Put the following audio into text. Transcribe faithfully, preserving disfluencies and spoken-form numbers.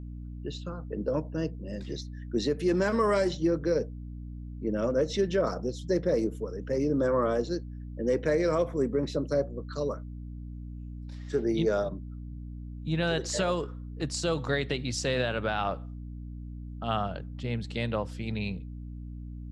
Just talking. Don't think, man. Just because if you memorize, you're good. You know, that's your job. That's what they pay you for. They pay you to memorize it, and they pay you to hopefully bring some type of a color to the. You, um, you know, it's so it's so great that you say that about uh, James Gandolfini.